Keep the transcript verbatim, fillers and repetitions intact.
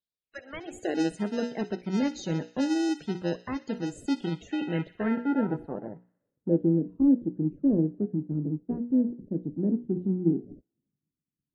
But many studies have looked at the connection only in people actively seeking treatment for an eating disorder, making it hard to control circumventing factors such as medication use.